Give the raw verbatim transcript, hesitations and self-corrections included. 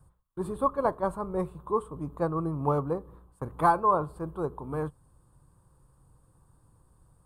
Precisó que la Casa México se ubica en un inmueble cercano al centro de comercio